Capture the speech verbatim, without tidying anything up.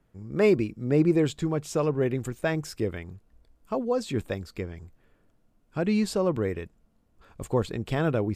Maybe, maybe there's too much celebrating for Thanksgiving. How was your Thanksgiving? How do you celebrate it? Of course, in Canada, we